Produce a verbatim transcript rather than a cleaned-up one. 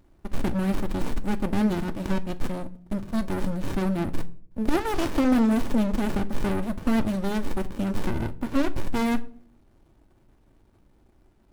Except Marissa just recommending I'll be happy to include those in the show notes. There may be someone listening to this episode who currently lives with cancer. Perhaps they're